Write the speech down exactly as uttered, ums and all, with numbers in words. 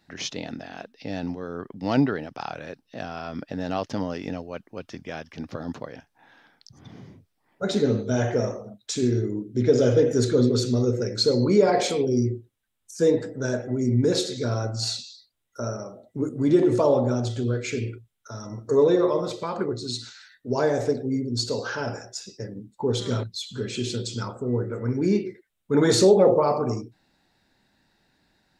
understand that, and were wondering about it. Um, and then ultimately, you know, what, what did God confirm for you? I'm actually going to back up to, because I think this goes with some other things. So we actually think that we missed God's, uh, we, we didn't follow God's direction um, earlier on this property, which is why I think we even still have it. And of course, God's gracious since now forward. But when we, when we sold our property,